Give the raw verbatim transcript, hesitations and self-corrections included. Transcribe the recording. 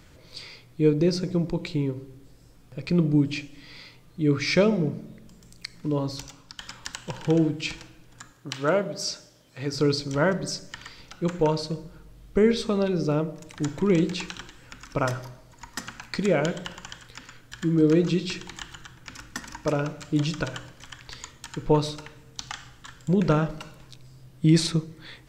e eu desço aqui um pouquinho, aqui no boot, e eu chamo o nosso root verbs, resource verbs, eu posso personalizar o create para criar e o meu edit para editar. Eu posso mudar isso